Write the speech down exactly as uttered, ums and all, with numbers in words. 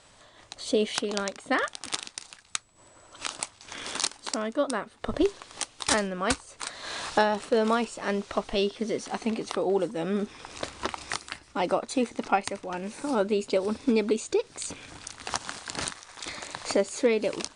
See if she likes that. So I got that for Poppy and the mice. Uh, for the mice and Poppy, because it's I think it's for all of them. I got two for the price of one. Oh, these little nibbly sticks. So three little